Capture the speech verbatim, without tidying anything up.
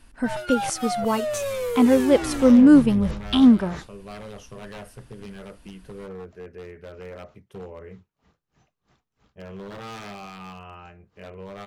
Her face was white, and her lips were moving with anger. Salvare la sua ragazza che viene rapito da, da, da, da dei rapitori. E allora, e allora